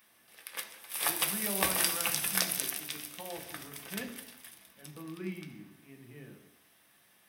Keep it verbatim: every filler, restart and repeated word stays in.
realign around Jesus, it was called to repent and believe in him.